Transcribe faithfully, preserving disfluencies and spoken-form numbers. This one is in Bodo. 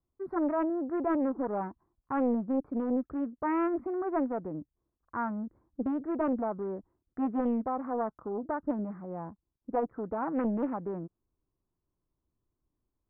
संग्रानि गोदान महरा आंनि मिथिनायनिख्रुइ बांसिन मोजां जादों। आं बे गोदानब्लाबो गोजोन बारहावाखौ बाख्नायनो हाया, जायखौ दा मोननो हादों।